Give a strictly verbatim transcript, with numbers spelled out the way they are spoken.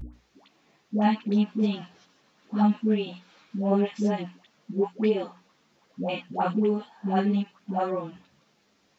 One evening, Humphrey Morrison Buckwill met Abu Halim Harun.